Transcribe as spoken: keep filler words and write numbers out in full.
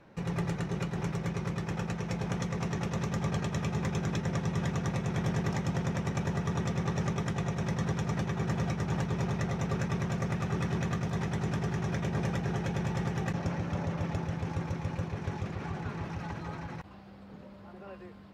I'm gonna do